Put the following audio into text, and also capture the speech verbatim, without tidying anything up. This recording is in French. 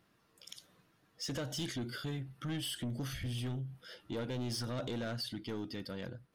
Cet article crée plus qu'une confusion et organisera, hélas, le chaos territorial.